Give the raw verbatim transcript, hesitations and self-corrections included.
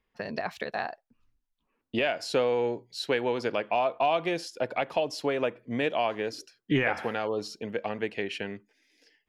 happened after that? Yeah. So Sway, what was it like? August. I, I called Sway like mid-August. Yeah. That's when I was in, on vacation.